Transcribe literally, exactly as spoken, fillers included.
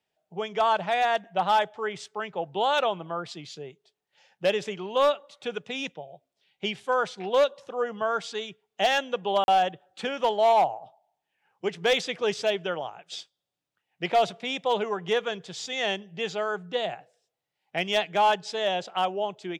when God had the high priest sprinkle blood on the mercy seat, that as He looked to the people, He first looked through mercy and the blood to the law, which basically saved their lives. Because people who were given to sin deserved death. And yet God says, I want to